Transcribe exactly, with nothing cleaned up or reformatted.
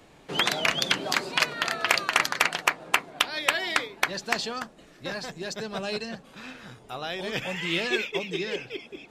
Ja està, això? Ja, ja estem a l'aire? A l'aire? On, on dia? On dia?